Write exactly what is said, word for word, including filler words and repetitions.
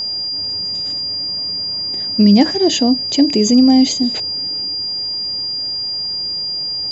у меня хорошо чем ты занимаешься